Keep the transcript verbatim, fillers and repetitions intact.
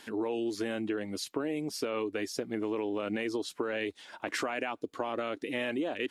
It rolls in during the spring, so they sent me the little uh, nasal spray. I tried out the product, and yeah, it